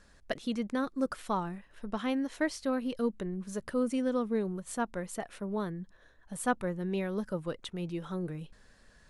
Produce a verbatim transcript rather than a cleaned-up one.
But he did not look far, for behind the first door he opened was a cozy little room with supper set for one, a supper the mere look of which made you hungry.